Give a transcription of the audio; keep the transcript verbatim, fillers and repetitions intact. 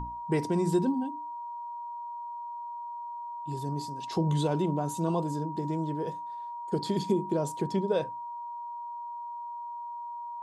Batman'i izledin mi? İzlemişsindir. Çok güzel değil mi? Ben sinemada izledim. Dediğim gibi kötü biraz kötüydü de